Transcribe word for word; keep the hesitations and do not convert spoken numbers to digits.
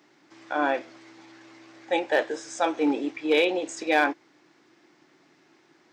I think that this is something the E P A needs to get on